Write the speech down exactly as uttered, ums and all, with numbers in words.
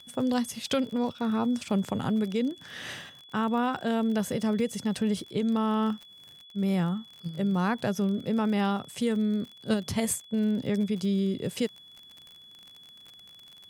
fünfunddreißig-Stunden-Woche haben, schon von Anbeginn. Aber ähm, das etabliert sich natürlich immer mehr mhm. im Markt. Also immer mehr Firmen äh, testen irgendwie die vier